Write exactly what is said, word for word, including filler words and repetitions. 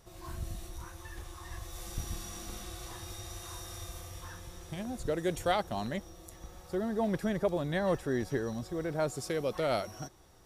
Yeah, it's got a good track on me. So we're gonna go in between a couple of narrow trees here and we'll see what it has to say about that.